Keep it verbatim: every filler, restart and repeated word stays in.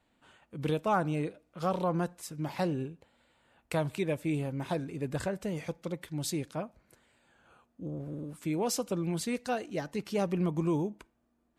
بريطانيا غرمت محل كان كذا فيه محل إذا دخلته يحط لك موسيقى، وفي وسط الموسيقى يعطيك إياه بالمقلوب